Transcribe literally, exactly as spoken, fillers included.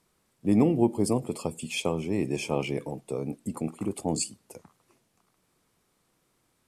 Les nombres représentent le trafic chargé et déchargé en tonnes, y compris le transit.